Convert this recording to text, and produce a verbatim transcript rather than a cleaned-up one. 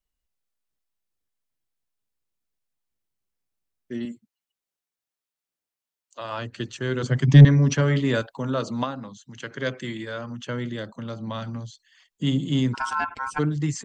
Sí. Ay, qué chévere. O sea que tiene mucha habilidad con las manos, mucha creatividad, mucha habilidad con las manos. Y, y entonces el diseño